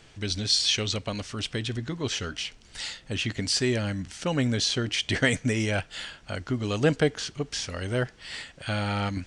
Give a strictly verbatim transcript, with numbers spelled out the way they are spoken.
business shows up on the first page of a Google search. As you can see, I'm filming this search during the uh, uh, Google Olympics. Oops, sorry there. Um,